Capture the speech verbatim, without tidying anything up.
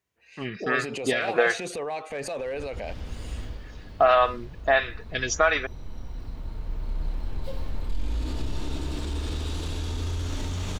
Mm-hmm. Or is it just yeah, like, oh, that's just a rock face? Oh, there is? Okay. Um, and, and it's not even...